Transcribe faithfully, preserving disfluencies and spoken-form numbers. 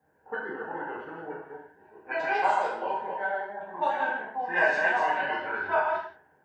Quickly, they're going to assume what it's a chocolate loaf.